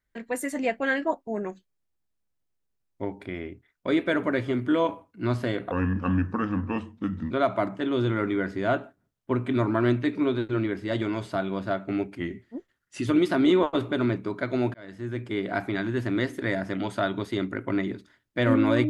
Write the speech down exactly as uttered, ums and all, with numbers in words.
pues te salía con algo o no. Ok. Oye, pero por ejemplo, no sé, A mí, a mí, por ejemplo, este, de la parte de los de la universidad, porque normalmente con los de la universidad yo no salgo, o sea, como que sí son mis amigos, pero me toca como que a veces de que a finales de semestre hacemos algo siempre con ellos, pero no de